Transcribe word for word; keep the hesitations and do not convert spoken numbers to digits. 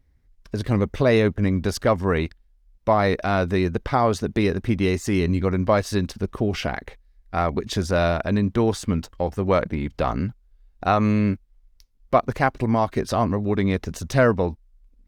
as a kind of a play opening discovery by uh, the the powers that be at the P D A C, and you got invited into the Korshak, uh, which is a, an endorsement of the work that you've done. Um, but the capital markets aren't rewarding it. It's a terrible